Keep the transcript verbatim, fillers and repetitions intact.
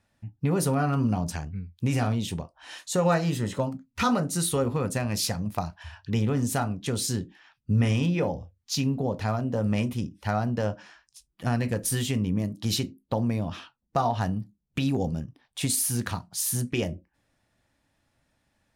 你为什么要那么脑残？嗯、你想要艺术吧？所以后来艺术工他们之所以会有这样的想法，理论上就是没有经过台湾的媒体、台湾的呃那个资讯里面，其实都没有包含逼我们去思考思辨。